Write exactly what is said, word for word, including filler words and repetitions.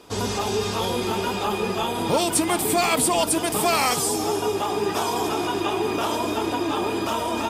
Ultimate Fabs, Ultimate Fabs.